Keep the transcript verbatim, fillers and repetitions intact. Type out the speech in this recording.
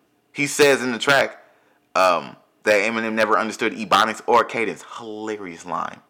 He says in the track um, that Eminem never understood Ebonics or cadence. Hilarious line.